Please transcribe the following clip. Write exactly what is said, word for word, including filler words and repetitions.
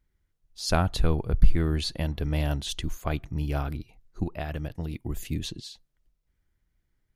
Sato appears and demands to fight Miyagi, who adamantly refuses.